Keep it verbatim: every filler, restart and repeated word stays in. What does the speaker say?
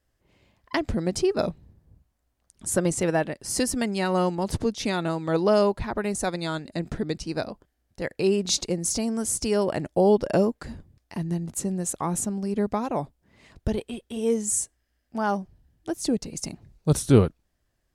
and Primitivo. So let me say that: Sauvignon Agnello, Montepulciano, Merlot, Cabernet Sauvignon, and Primitivo. They're aged in stainless steel and old oak, and then it's in this awesome liter bottle. But it is, well, let's do a tasting. Let's do it.